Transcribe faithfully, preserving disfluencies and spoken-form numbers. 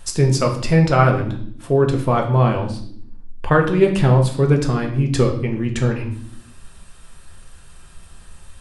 Distance of Tent Island, four to five miles, partly accounts for the time he took in returning.